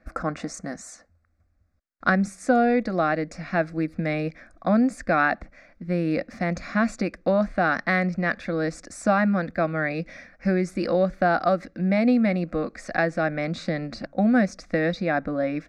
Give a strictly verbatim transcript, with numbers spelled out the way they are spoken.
of consciousness. I'm so delighted to have with me on Skype the fantastic author and naturalist Sy Montgomery, who is the author of many, many books, as I mentioned, almost thirty, I believe,